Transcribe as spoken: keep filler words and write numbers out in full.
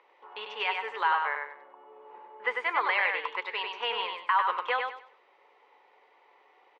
BTS's Lover. The similarity between Taemin's album Guilt